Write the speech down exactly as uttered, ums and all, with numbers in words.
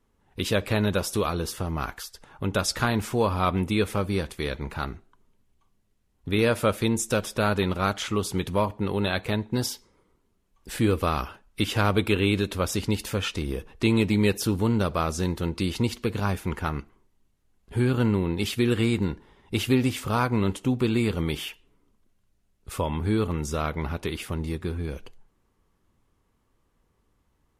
Ich erkenne, dass du alles vermagst und dass kein Vorhaben dir verwehrt werden kann. Wer verfinstert da den Ratschluss mit Worten ohne Erkenntnis? Fürwahr, ich habe geredet, was ich nicht verstehe, Dinge, die mir zu wunderbar sind und die ich nicht begreifen kann. Höre nun, ich will reden, ich will dich fragen und du belehre mich. Vom Hörensagen hatte ich von dir gehört.